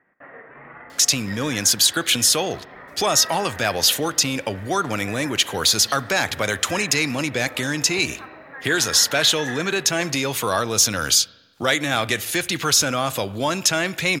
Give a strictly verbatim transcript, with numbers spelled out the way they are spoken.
sixteen million subscriptions sold. Plus, all of Babbel's fourteen award-winning language courses are backed by their twenty-day money-back guarantee. Here's a special limited-time deal for our listeners. Right now, get fifty percent off a one-time payment